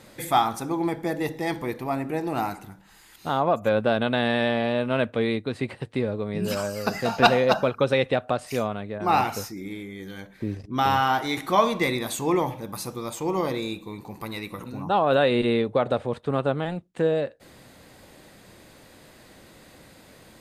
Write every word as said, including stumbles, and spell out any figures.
Che fa? Non sapevo come perdere tempo, ho detto va, ne prendo un'altra. No, vabbè, dai, non è, non è poi così cattiva come idea, è sempre se- qualcosa che ti appassiona, Ma chiaramente. sì, cioè. Sì, sì, sì. Ma il Covid eri da solo? È passato da solo o eri co- in compagnia di qualcuno? No, dai, guarda, fortunatamente